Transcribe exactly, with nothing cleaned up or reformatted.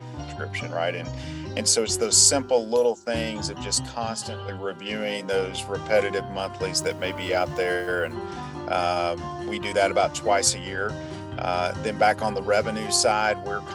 description, right? And and so it's those simple little things of just constantly reviewing those repetitive monthlies that may be out there, and um, we do that about twice a year. Uh, then back on the revenue side, we're